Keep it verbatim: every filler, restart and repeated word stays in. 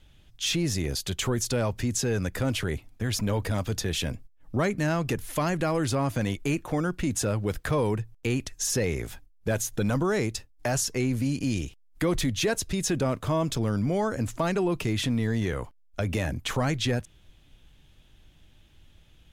Cheesiest Detroit-style pizza in the country. There's no competition. Right now, get five dollars off any eight-corner pizza with code eight save. That's the number eight, S A V E. Go to jets pizza dot com to learn more and find a location near you. Again, try Jet.